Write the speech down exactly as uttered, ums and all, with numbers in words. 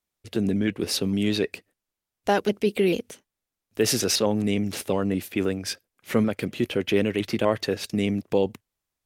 in the mood with some music? That would be great. This is a song named Thorny Feelings from a computer-generated artist named Bob.